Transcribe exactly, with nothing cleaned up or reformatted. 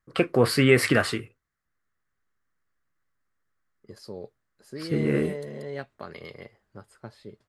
結構水泳好きだし。いや、そう。水水泳、泳、やっぱね、懐かしい。